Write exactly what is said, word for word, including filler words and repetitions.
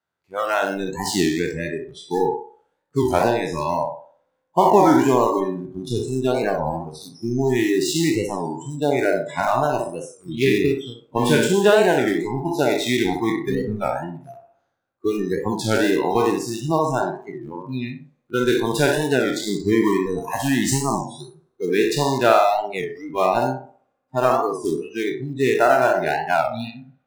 개헌안은 다시 얘기가 돼야 될 것이고, 그 과정에서 헌법을 규정하고 있는 검찰총장이라고 하는 것은 국무회의의 심의 대상으로 총장이라는 단 하나가 들어갔습니다. 이게 그렇죠. 검찰총장이라는 게 헌법상의 지위를 갖고 있기 때문에 그런 거 아닙니다. 그건 이제 검찰이 어거지를 쓸 희망사항이 있겠죠. 음. 그런데 검찰총장이 지금 보이고 있는 아주 이상한 모습, 그러니까 외청장에 불과한 사람으로서 민주적인 통제에 따라가는 게 아니라 음.